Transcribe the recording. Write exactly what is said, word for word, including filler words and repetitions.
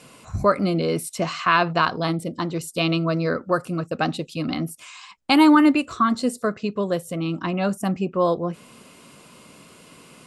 important it is to have that lens and understanding when you're working with a bunch of humans. And I want to be conscious for people listening. I know some people will